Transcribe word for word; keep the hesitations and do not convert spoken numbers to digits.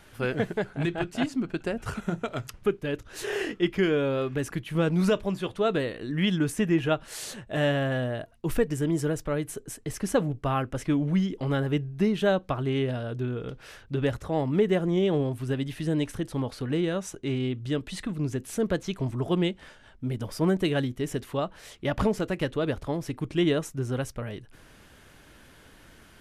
Enfin, népotisme peut-être peut-être et que bah, ce que tu vas nous apprendre sur toi, bah, lui il le sait déjà. Euh, au fait, les amis, The Last Pirates, est-ce que ça vous parle? Parce que oui, on en avait déjà parlé euh, de, de Bertrand en mai dernier. On vous avait diffusé un extrait de son morceau Layers, et bien puisque vous nous êtes sympathique, on vous le remet, mais dans son intégralité cette fois. Et après on s'attaque à toi Bertrand, on s'écoute Layers de The Last Parade.